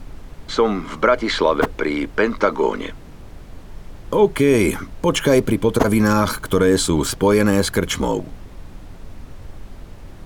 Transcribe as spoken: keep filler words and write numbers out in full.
Som v Bratislave pri Pentagóne. OK, počkaj pri potravinách, ktoré sú spojené s krčmou.